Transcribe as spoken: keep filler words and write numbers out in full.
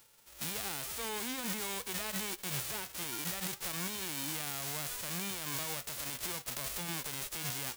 Yeah, so hiyo ndio idadi exactly, idadi kamili ya wasanii ambao watafanikiwa kuperform kwenye stage ya